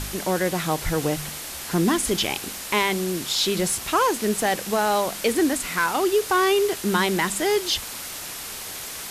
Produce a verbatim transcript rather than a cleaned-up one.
in order to help her with her messaging. And she just paused and said, well, isn't this how you find my message?